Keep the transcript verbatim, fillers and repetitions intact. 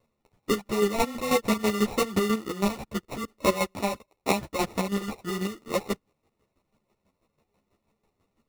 If the younger generation really wants to keep the record of their family's unique recipe,